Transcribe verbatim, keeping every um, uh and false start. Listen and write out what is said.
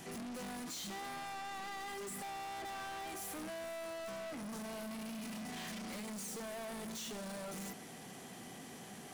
And the chance that I throw away in search of